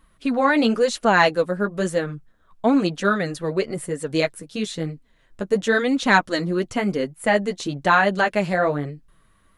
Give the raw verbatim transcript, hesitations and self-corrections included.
He wore an English flag over her bosom. Only Germans were witnesses of the execution, but the German chaplain who attended said that she died like a heroine.